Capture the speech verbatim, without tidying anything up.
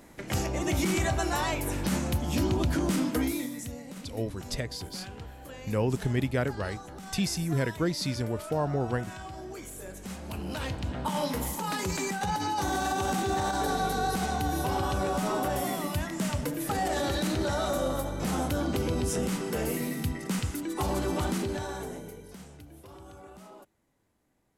In the heat of the night, you were cool and breezy. It's over Texas. No, the committee got it right. T C U had a great season with far more ranked. One night on fire.